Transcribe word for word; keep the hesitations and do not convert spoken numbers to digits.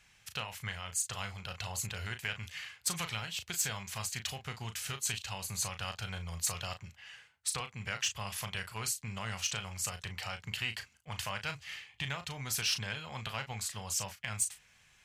auf mehr als dreihunderttausend erhöht werden. Zum Vergleich, bisher umfasst die Truppe gut vierzigtausend Soldatinnen und Soldaten. Stoltenberg sprach von der größten Neuaufstellung seit dem Kalten Krieg. Und weiter, die NATO müsse schnell und reibungslos auf Ernst